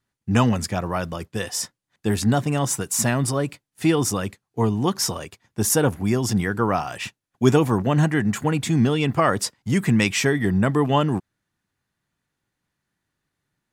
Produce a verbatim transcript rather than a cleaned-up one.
No one's got a ride like this. There's nothing else that sounds like, feels like, or looks like the set of wheels in your garage. With over one hundred twenty-two million parts, you can make sure your number one